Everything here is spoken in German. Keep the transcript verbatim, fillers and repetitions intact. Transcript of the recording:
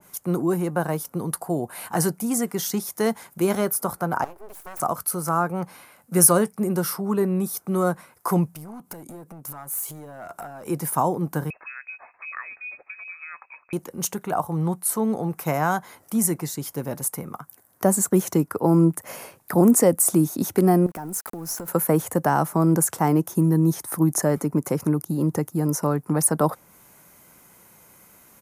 Urheberrechten und Co. Also diese Geschichte wäre jetzt doch dann eigentlich auch zu sagen, wir sollten in der Schule nicht nur Computer irgendwas hier äh, E D V-Unterricht. Es geht ein Stückchen auch um Nutzung, um Care. Diese Geschichte wäre das Thema. Das ist richtig und grundsätzlich, ich bin ein ganz großer Verfechter davon, dass kleine Kinder nicht frühzeitig mit Technologie interagieren sollten, weil es da doch